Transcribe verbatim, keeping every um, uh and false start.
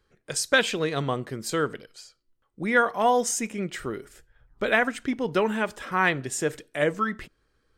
especially among conservatives. We are all seeking truth, but average people don't have time to sift every piece